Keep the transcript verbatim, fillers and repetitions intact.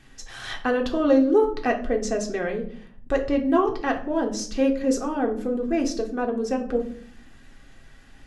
Anatole looked at Princess Mary, but did not at once take his arm from the waist of Mademoiselle Beaufort.